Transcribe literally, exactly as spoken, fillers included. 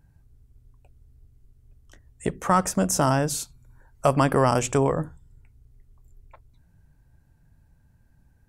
the approximate size of my garage door.